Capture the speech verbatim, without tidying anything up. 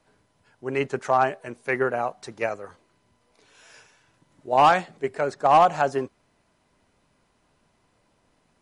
We need to try and figure it out together. Why? Because God has in